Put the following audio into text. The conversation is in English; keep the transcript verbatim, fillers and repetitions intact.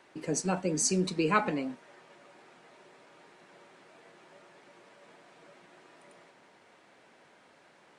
because nothing seemed to be happening.